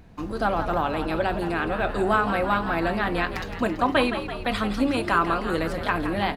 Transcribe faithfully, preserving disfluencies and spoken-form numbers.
พูดตลอดตลอดอะไรเงี้ยเวลามีงานว่าแบบเออว่างไหมว่างไหมแล้วงานเนี้ยเหมือนต้องไปไปทำที่อเมริกามั้งหรืออะไรสักอย่างนึงนี่แหละ